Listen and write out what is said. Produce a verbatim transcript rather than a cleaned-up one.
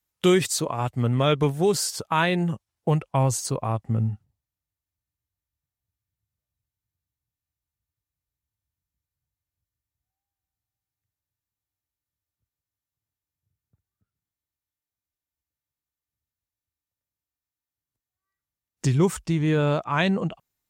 durchzuatmen, mal bewusst ein- und auszuatmen. Die Luft, die wir ein- und